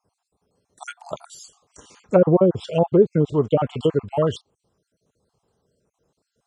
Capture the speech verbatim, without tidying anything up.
That was All Business with Doctor David Darcy.